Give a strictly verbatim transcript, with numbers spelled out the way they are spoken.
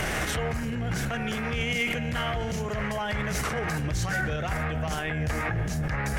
Som yn unig yn nawr ymlaen y cwm y Cyber Actifier.